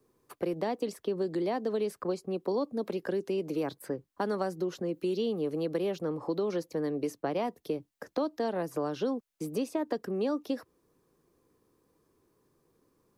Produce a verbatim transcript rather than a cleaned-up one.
предательски выглядывали сквозь неплотно прикрытые дверцы, а на воздушной перине в небрежном художественном беспорядке кто-то разложил с десяток мелких